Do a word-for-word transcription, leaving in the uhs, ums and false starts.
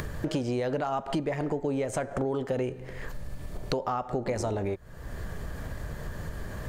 कीजिए, अगर आपकी बहन को कोई ऐसा ट्रोल करे तो आपको कैसा लगेगा।